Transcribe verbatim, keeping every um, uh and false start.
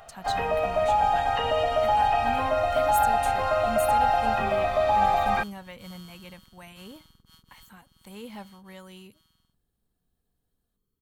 touching commercial, but I thought, you know, that is so true. Instead of thinking it, you know, thinking of it in a negative way, I thought they have really